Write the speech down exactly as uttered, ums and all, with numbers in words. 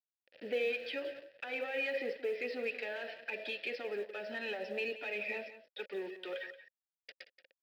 De hecho, hay varias especies ubicadas aquí que sobrepasan las mil parejas reproductoras.